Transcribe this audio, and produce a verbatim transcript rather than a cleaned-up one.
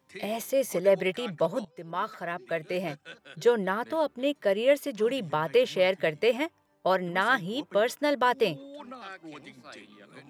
ऐसे सेलिब्रिटी बहुत दिमाग खराब करते हैं जो ना तो अपने करियर से जुड़ी बातें शेयर करते हैं और ना ही पर्सनल बातें।